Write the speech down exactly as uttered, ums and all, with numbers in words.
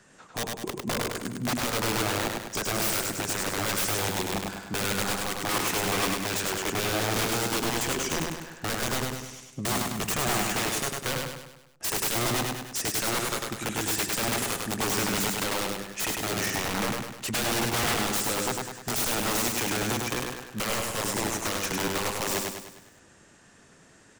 Bir arada zaten sertifikasyon varsa olduğunu böyle daha farklı şeyler olmaya çalışıyor. Değerlendirmeye olmaya çalışıyor. Arkadan bir bütün anlamda olsak da seksen farklı kültür, seksen farklı bazı müzikler var şeklinde düşünüyorum. Ki ben onun bana olması lazım. Mesela bazı çözülünce daha fazla ufuk açılıyor, daha fazla